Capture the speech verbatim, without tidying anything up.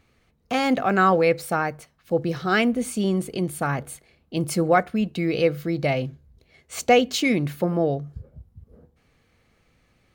and on our website for behind-the-scenes insights into what we do every day. Stay tuned for more.